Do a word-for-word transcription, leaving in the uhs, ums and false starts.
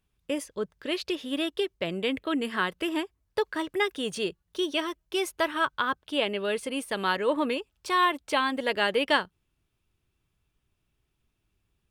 इस उत्कृष्ट हीरे के पेंडेंट को निहारते हैं तो कल्पना कीजिए कि यह किस तरह आपके एनिवर्सरी समारोह में चार चाँद लगा देगा।